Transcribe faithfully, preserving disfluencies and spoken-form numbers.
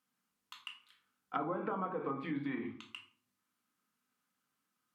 I go enter market on Tuesday.